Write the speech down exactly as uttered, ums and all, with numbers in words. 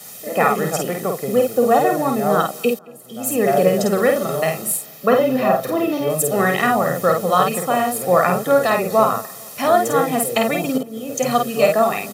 Workout routine. With the weather warming up, it's easier to get into the rhythm of things. Whether you have twenty minutes or an hour for a Pilates class or outdoor guided walk, Peloton has everything you need to help you get going.